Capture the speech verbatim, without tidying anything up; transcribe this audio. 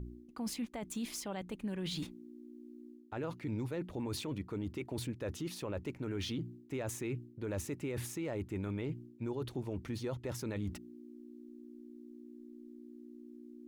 Consultatif sur la technologie. Alors qu'une nouvelle promotion du Comité consultatif sur la technologie, T A C, de la C T F C a été nommée, nous retrouvons plusieurs personnalités.